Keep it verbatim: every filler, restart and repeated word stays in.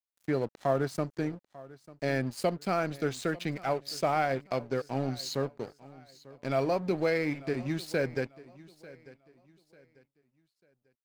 feel a part of something, and sometimes they're searching outside of their own circle. And I love the way that you said that